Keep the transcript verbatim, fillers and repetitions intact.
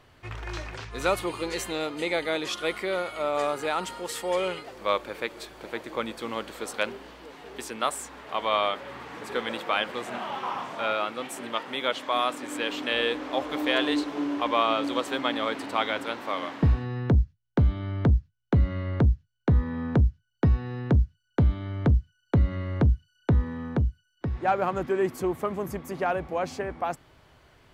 Der Salzburgring ist eine mega geile Strecke, äh, sehr anspruchsvoll. War perfekt, perfekte Kondition heute fürs Rennen. Bisschen nass, aber das können wir nicht beeinflussen. Äh, ansonsten, die macht mega Spaß, die ist sehr schnell, auch gefährlich, aber sowas will man ja heutzutage als Rennfahrer. Ja, wir haben natürlich zu fünfundsiebzig Jahre Porsche, passt